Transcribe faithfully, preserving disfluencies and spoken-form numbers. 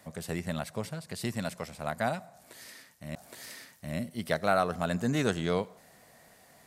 o que se dicen las cosas, que se dicen las cosas a la cara, eh, eh, y que aclara los malentendidos. Y yo